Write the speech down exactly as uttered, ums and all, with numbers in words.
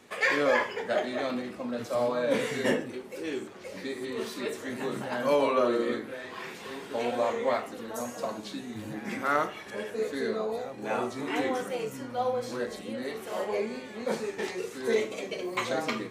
Yeah, got these young niggas coming at tall ass. Big head shit, three foot. Oh, like whole lot of broccoli, nigga. I'm talking cheese, nigga. Huh? Feel. Now, I don't want to say it's too low. Wet, nigga.